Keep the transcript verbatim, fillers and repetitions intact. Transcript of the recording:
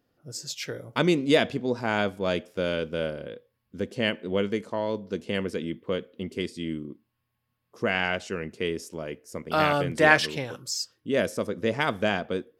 This is true. I mean, yeah, people have like the the the cam. What are they called? The cameras that you put in case you crash or in case like something happens. Um, dash cams. Yeah, stuff like they have that, but